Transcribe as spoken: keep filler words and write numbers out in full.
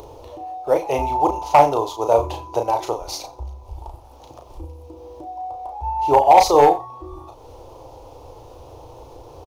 right? And you wouldn't find those without the naturalist. He will also